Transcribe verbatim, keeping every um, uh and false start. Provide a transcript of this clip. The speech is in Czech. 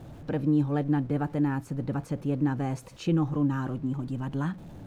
prvního ledna devatenáct set dvacet jedna vést činohru Národního divadla,